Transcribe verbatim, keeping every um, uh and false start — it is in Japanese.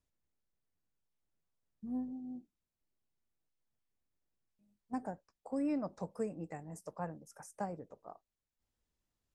うん。なんか、こういうの得意みたいなやつとかあるんですか？スタイルとか。